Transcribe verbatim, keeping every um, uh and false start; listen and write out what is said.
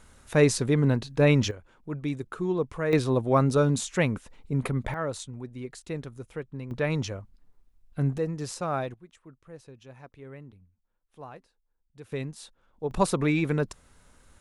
face of imminent danger would be the cool appraisal of one's own strength in comparison with the extent of the threatening danger, and then decide which would presage a happier ending, flight, defense, or possibly even a